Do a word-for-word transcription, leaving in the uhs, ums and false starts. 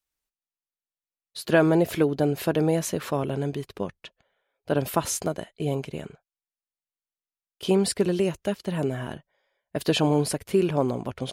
Strömmen i floden förde med sig sjalen en bit bort, där den fastnade i en gren. Kim skulle leta efter henne här, eftersom hon sagt till honom vart hon